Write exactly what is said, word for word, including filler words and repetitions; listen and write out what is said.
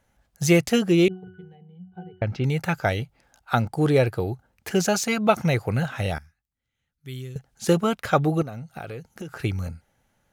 जेथो गैयै हरफिन्नायनि फारिखान्थिनि थाखाय आं कुरियारखौ थोजासे बाख्नायख'नो हाया; बेयो जोबोद खाबुगोनां आरो गोख्रैमोन।